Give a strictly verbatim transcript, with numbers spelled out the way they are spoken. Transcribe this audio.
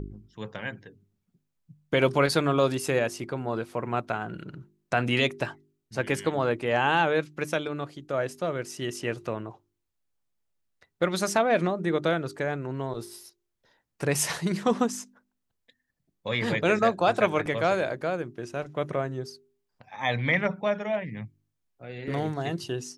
supuestamente. Pero por eso no lo dice así como de forma tan, tan directa. O sea, que es como de que, ah, a ver, préstale un ojito a esto, a ver si es cierto o no. Pero pues a saber, ¿no? Digo, todavía nos quedan unos tres años. Oye, pues, bueno, no, cuatro, porque acaba de, acaba de empezar cuatro años. Al menos cuatro años. Oye, no manches.